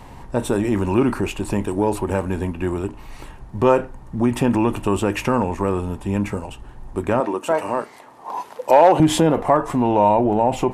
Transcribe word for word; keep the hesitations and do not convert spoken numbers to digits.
That's uh, even ludicrous to think that wealth would have anything to do with it. But we tend to look at those externals rather than at the internals. But God looks right at the heart. All who sin apart from the law will also